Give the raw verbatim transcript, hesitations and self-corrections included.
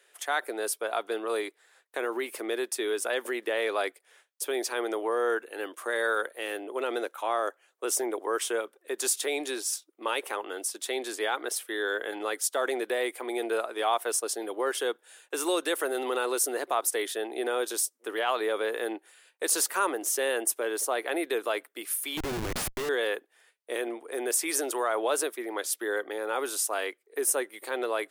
tracking this, but I've been really kind of recommitted to is every day, like spending time in the Word and in prayer. And when I'm in the car listening to worship, it just changes my countenance. It changes the atmosphere. And like starting the day, coming into the office, listening to worship is a little different than when I listen to the hip hop station. You know, it's just the reality of it. And it's just common sense, but it's like, I need to like be feeding my spirit. And in the seasons where I wasn't feeding my spirit, man, I was just like, it's like you kind of like